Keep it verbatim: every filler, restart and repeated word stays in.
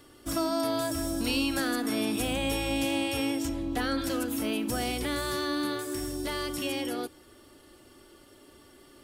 Mi madre es tan dulce y buena, la quiero.